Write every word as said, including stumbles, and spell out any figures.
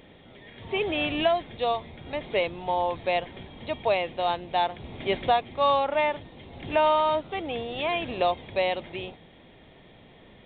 Sin hilos yo me sé mover, yo puedo andar y hasta correr. Los tenía y los perdí.